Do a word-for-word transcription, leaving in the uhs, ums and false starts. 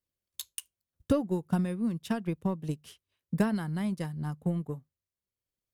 Togo, Cameroon, Chad Republic, Ghana, Niger na Congo.